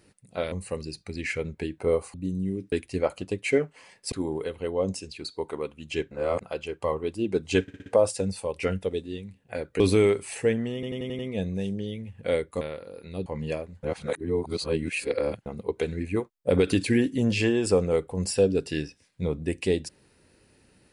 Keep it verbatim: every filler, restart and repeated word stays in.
uh, from this position paper for B new predictive architecture. So to everyone, since you spoke about V J P A at J P A already, but J P A stands for Joint Embedding. Uh, so the framing and naming, uh, uh, not from Jan, uh, an open review, uh, but it really hinges on a concept that is, you know, decades